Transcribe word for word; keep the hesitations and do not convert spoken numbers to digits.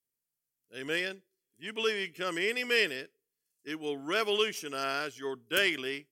Amen? If you believe he can come any minute, it will revolutionize your daily